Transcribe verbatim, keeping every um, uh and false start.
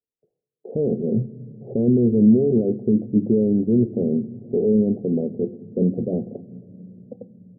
Currently, farmers are more likely to be growing ginseng for Oriental markets than tobacco.